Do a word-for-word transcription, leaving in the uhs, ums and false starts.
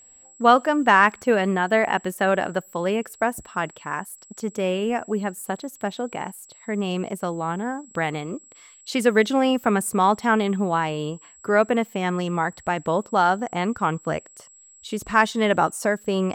Welcome back to another episode of the Fully Expressed podcast. Today, we have such a special guest. Her name is Alana Brennan. She's originally from a small town in Hawaii, grew up in a family marked by both love and conflict. She's passionate about surfing